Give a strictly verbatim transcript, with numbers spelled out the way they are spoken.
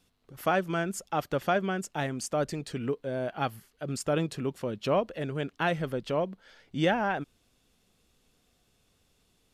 Five months. After five months, I am starting to look. Uh, I've, I'm starting to look for a job, and when I have a job, yeah.